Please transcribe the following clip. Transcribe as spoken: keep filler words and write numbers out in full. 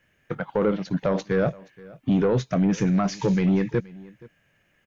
que mejores resultados te da. Y dos, también es el más conveniente